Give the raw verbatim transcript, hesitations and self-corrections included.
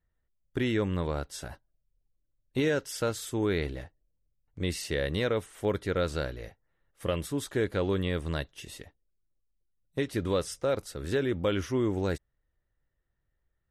приемного отца, и отца Суэля, миссионера в форте Розалия, французская колония в Натчисе. Эти два старца взяли большую власть